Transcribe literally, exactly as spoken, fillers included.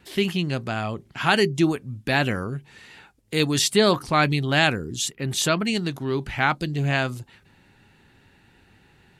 thinking about how to do it better, it was still climbing ladders. And somebody in the group happened to have